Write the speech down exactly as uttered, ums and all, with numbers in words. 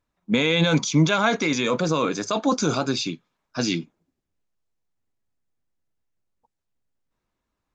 매년 김장할 때 이제 옆에서 이제 서포트 하듯이 하지.